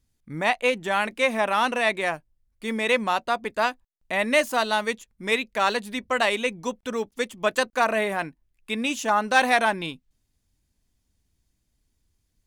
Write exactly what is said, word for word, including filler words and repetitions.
ਮੈਂ ਇਹ ਜਾਣ ਕੇ ਹੈਰਾਨ ਰਹਿ ਗਿਆ ਕਿ ਮੇਰੇ ਮਾਤਾ ਪਿਤਾ ਇੰਨੇ ਸਾਲਾਂ ਵਿੱਚ ਮੇਰੀ ਕਾਲਜ ਦੀ ਪੜ੍ਹਾਈ ਲਈ ਗੁਪਤ ਰੂਪ ਵਿੱਚ ਬੱਚਤ ਕਰ ਰਹੇ ਹਨ। ਕਿੰਨੀ ਸ਼ਾਨਦਾਰ ਹੈਰਾਨੀ!